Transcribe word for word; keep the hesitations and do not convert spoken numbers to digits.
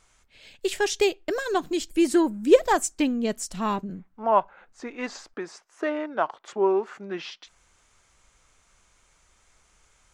Ich verstehe immer noch nicht, wieso wir das Ding jetzt haben. Ma, sie ist bis zehn nach zwölf nicht